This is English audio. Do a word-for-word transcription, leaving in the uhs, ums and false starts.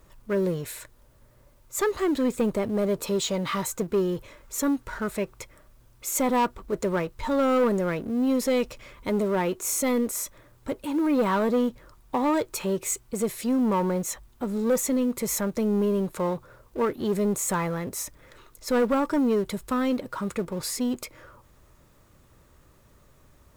Relief. Sometimes we think that meditation has to be some perfect setup with the right pillow and the right music and the right scents, but in reality, all it takes is a few moments of listening to something meaningful or even silence. So I welcome you to find a comfortable seat